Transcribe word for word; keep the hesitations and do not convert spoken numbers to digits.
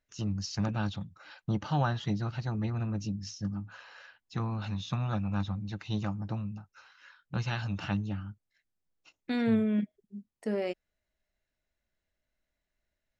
紧实的那种。你泡完水之后，它就没有那么紧实了，就很松软的那种，你就可以咬得动的，而且还很弹牙。嗯。嗯，对。